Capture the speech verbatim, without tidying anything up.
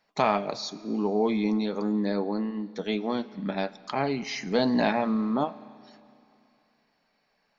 Aṭas n wulɣuyen iɣelnawen n tɣiwant Mεatqa yecban Ɛamma.